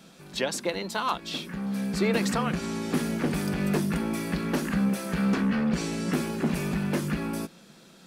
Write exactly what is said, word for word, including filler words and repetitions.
just get in touch. See you next time.